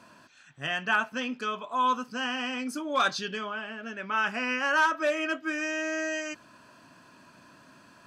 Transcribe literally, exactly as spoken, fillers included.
And I think of all the things, what you're doing, and in my head I paint a picture.